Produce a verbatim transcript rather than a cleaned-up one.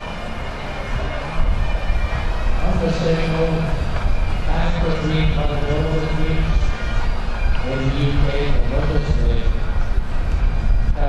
in the U K, the local state.